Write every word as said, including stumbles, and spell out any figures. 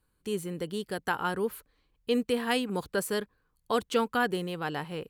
تی زندگی کا تعارف انتہائی مختصر اور چونکا دینے والا ہے ۔